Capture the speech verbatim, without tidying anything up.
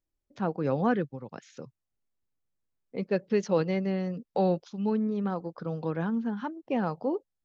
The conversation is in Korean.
타고 영화를 보러 갔어. 그러니까 그전에는 어 부모님하고 그런 거를 항상 함께하고